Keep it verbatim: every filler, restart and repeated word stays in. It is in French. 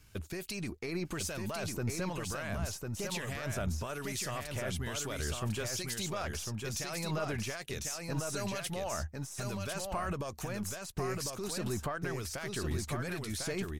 At fifty to eighty percent less than similar brands. Than Get similar your hands brands. on buttery soft hands cashmere sweaters from just sixty bucks, from just Italian leather jackets, Italian and leather so much more. And, so and the best more. part about Quince, they exclusively partner with factories committed to safe,